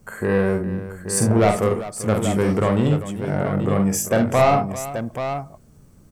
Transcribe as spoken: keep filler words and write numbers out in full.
symulator z prawdziwej broni, broń jest tempa,